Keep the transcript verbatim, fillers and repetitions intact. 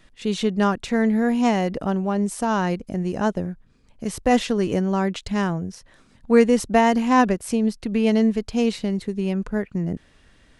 She should not turn her head on one side and the other, especially in large towns, where this bad habit seems to be an invitation to the impertinent.